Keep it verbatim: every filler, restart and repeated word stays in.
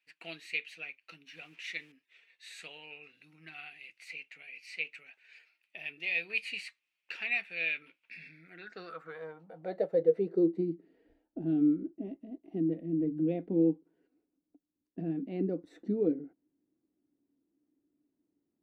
with concepts like conjunction, Sol, Luna, et cetera, et cetera, um, which is kind of a, a little of a, a bit of a difficulty um, and, and a grapple um, and obscure.